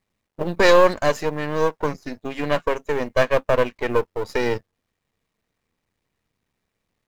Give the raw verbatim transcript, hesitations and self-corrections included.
Un peón hacia a menudo constituye una fuerte ventaja para el que lo posee.